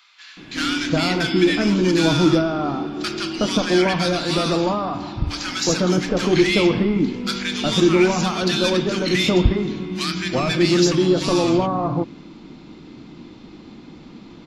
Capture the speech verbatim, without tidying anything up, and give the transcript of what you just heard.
كان في أمن وهدى. فاتقوا الله يا عباد الله وتمسكوا بالتوحيد. أفردوا الله عز وجل بالتوحيد وأفردوا النبي صلى الله عليه وسلم